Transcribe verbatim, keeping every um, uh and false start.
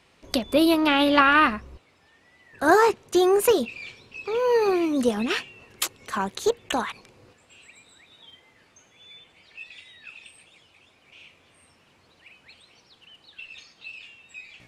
เก็บได้ยังไงล่ะเออจริงสิอืมเดี๋ยวนะขอคิดก่อน